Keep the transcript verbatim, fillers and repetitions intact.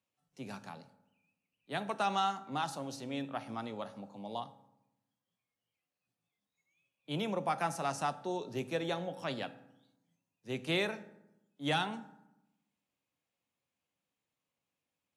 Tiga kali. Yang pertama, ma'asyiral muslimin rahimani wa rahmakumullah. Ini merupakan salah satu zikir yang muqayyad. Zikir yang